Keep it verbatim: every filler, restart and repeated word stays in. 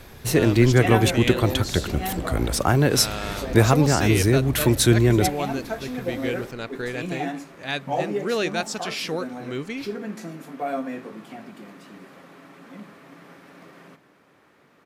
In denen wir, glaube ich, gute Kontakte knüpfen können. Das eine ist, wir haben ja ein sehr gut funktionierendes...